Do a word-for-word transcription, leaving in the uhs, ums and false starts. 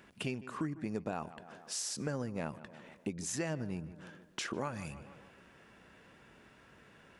came creeping about, smelling out, examining, trying.